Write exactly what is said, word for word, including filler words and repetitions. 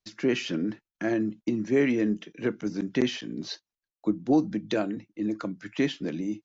Administration and invariant representations could both be done in a computationally